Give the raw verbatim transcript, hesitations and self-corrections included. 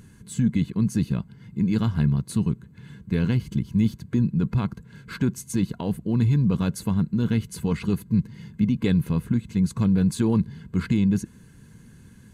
zügig und sicher in ihre Heimat zurück. Der rechtlich nicht bindende Pakt stützt sich auf ohnehin bereits vorhandene Rechtsvorschriften wie die Genfer Flüchtlingskonvention, bestehendes